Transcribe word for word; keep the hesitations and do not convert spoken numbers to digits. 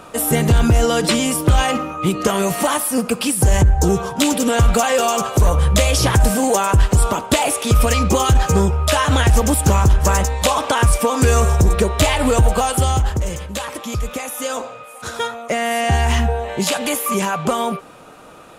Sendo a melodia style, então eu faço o que eu quiser. O mundo não é uma gaiola, vou deixar tu voar. Os papéis que forem embora, nunca mais vou buscar. Vai voltar se for meu, o que eu quero eu vou gozar. É, gata que quer seu. É, joga esse rabão.